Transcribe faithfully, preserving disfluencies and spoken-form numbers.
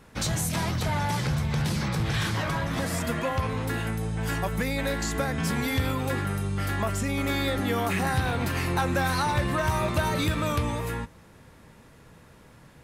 Just like that, I run. Mister Bond, I've been expecting you. Martini in your hand, and that eyebrow that you move.